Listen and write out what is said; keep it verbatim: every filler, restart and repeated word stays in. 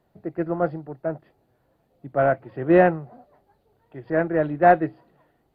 que es lo más importante, y para que se vean, que sean realidades